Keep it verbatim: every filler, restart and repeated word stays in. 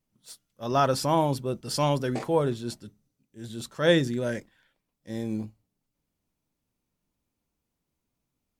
a lot of songs, but the songs they record is just the, is just crazy. Like, and